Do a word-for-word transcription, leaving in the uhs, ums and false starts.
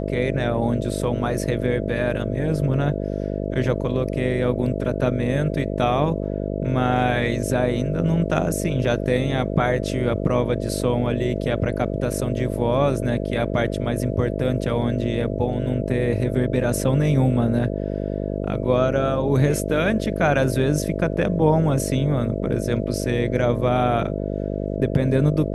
coloquei, né, onde o som mais reverbera mesmo, né? Eu já coloquei algum tratamento e tal, mas ainda não tá assim. Já tem a parte, a prova de som ali, que é para captação de voz, né, que é a parte mais importante, onde é bom não ter reverberação nenhuma, né? Agora o restante, cara, às vezes fica até bom assim, mano. Por exemplo, você gravar, dependendo do